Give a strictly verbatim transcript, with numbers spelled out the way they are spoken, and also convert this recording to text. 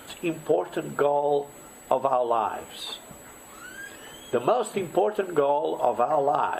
important goal of our lives. The most important goal of our lives